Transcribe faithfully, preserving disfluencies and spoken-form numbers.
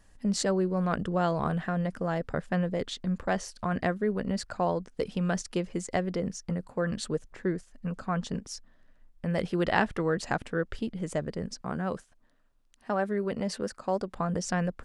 and so we will not dwell on how Nikolai Parfenovitch impressed on every witness called that he must give his evidence in accordance with truth and conscience, and that he would afterwards have to repeat his evidence on oath. How every witness was called upon to sign the